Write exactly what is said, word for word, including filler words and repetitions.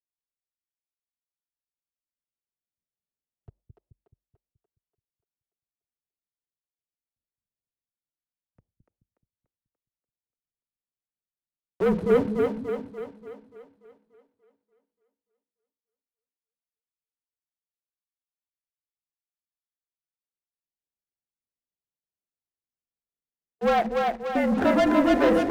Ouais, ouais, ouais, c'est une très bonne idée.